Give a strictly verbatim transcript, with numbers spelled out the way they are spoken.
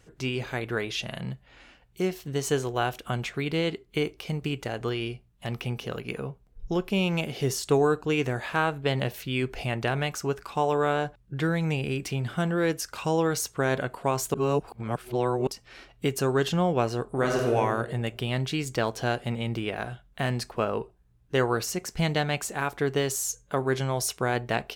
dehydration. If this is left untreated, it can be deadly and can kill you. Looking historically, there have been a few pandemics with cholera. During the eighteen hundreds, cholera spread across the globe. Its original was a reservoir in the Ganges Delta in India. End quote. There were six pandemics after this original spread that